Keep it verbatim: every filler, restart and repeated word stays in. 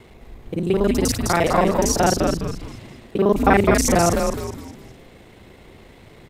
and you will descry all of a sudden. You will find yourself